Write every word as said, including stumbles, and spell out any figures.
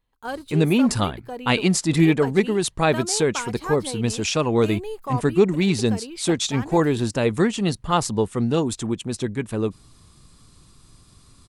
In the meantime, I instituted a rigorous private search for the corpse of Mister Shuttleworthy, and for good reasons searched in quarters as divergent as possible from those to which Mister Goodfellow